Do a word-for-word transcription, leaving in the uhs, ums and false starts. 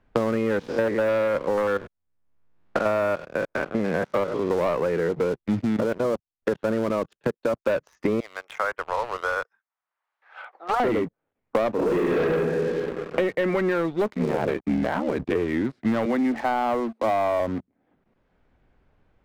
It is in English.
Sony or Sega or uh, I mean I thought it was a lot later, but mm-hmm. I don't know if, if anyone else picked up that Steam and tried to roll with it. Right. So probably did. And, and when you're looking at it nowadays, you know, when you have um,